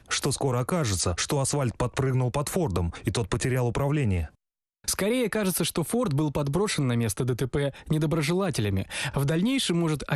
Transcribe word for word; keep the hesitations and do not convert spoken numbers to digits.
что скоро окажется, что асфальт подпрыгнул под Фордом, и тот потерял управление. Скорее кажется, что Форд был подброшен на место ДТП недоброжелателями. В дальнейшем может